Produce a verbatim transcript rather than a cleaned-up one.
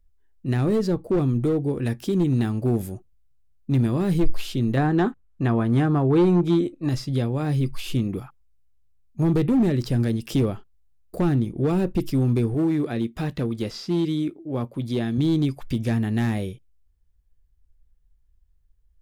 Naweza kuwa mdogo lakini nina nguvu. Nimewahi kushindana na wanyama wengi na sijawahi kushindwa. Ng'ombe dume alichanganyikiwa, kwani wapi kiumbe huyu alipata ujasiri wa kujiamini kupigana naye?